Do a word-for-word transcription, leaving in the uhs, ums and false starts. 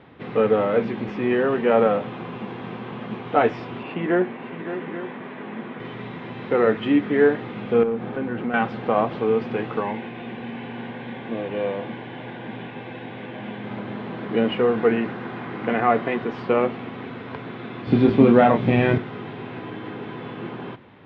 But uh, as you can see here, we got a nice heater. heater here. Got our Jeep here. The fenders masked off, so they'll stay chrome. But uh, I'm gonna show everybody kind of how I paint this stuff. This is just with a rattle can.